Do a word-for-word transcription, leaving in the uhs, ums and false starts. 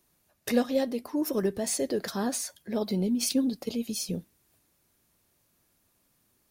Gloria découvre le passé de Grace lors d'une émission de télévision.